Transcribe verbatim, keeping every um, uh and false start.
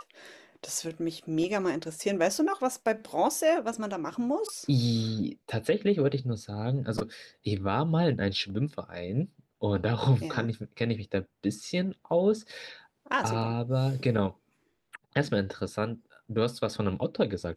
Das würde mich mega mal interessieren. Weißt du noch, was bei Bronze, was man da machen muss? I, tatsächlich wollte ich nur sagen, also ich war mal in einem Schwimmverein und darum kann Ja. ich, kenne ich mich da ein bisschen aus, Ah, super. aber genau. Erstmal interessant, du hast was von einem Otter gesagt.